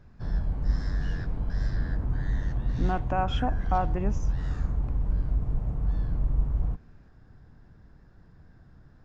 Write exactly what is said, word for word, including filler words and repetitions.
Наташа адрес.